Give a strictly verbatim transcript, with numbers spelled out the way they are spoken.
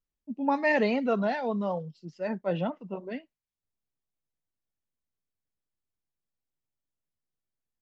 Tipo uma merenda, né? Ou não? Se serve para janta também?